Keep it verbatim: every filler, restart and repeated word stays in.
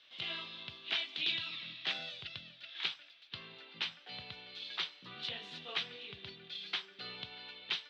Just for you.